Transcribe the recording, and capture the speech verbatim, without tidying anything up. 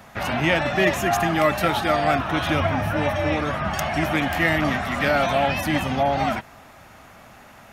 He had the big sixteen-yard touchdown run to put you up in the fourth quarter. He's been carrying you guys all season long. He's a